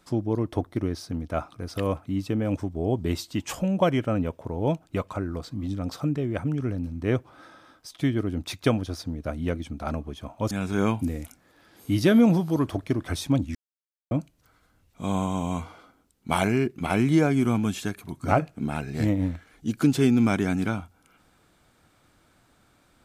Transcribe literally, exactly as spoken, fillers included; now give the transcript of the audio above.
후보를 돕기로 했습니다. 그래서 이재명 후보 메시지 총괄이라는 역할로, 역할로 민주당 선대위에 합류를 했는데요. 스튜디오로 좀 직접 모셨습니다. 이야기 좀 나눠보죠. 어서... 안녕하세요. 네, 이재명 후보를 돕기로 결심한 이유요? 어, 말, 말 이야기로 한번 시작해 볼까요? 말? 말. 예. 네. 이 근처에 있는 말이 아니라